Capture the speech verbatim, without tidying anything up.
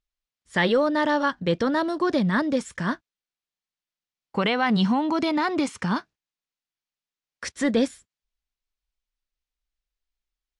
さようならはベトナム語で何ですか？これは日本語で何ですか？靴です。